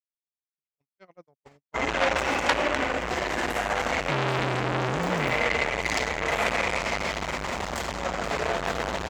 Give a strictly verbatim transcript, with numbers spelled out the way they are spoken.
Tu comptes faire là dans ton